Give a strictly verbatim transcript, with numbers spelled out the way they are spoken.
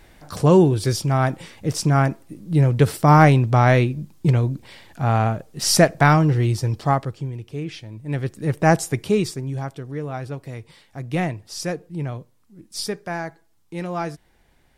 closed. It's not, it's not, you know, defined by, you know, uh, set boundaries and proper communication. And if it, if that's the case, then you have to realize, okay, again, set, you know, sit back, analyze,